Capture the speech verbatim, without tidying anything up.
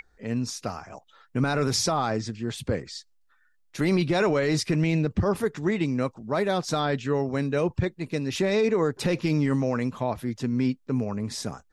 in style, no matter the size of your space. Dreamy getaways can mean the perfect reading nook right outside your window, picnic in the shade, or taking your morning coffee to meet the morning sun.